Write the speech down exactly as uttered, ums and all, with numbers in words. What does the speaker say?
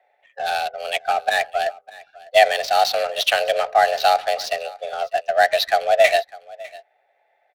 uh, the one they called back. But yeah, man, it's awesome. I'm just trying to do my part in this offense, and you know, let the records come with it.